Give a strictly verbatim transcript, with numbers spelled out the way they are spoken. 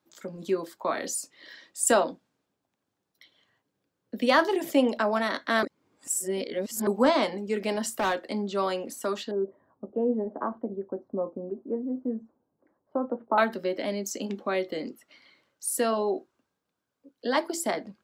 from you, of course. So the other thing I want to ask is when you're gonna start enjoying social occasions after you quit smoking, because this is sort of part of it and it's important. So like we said,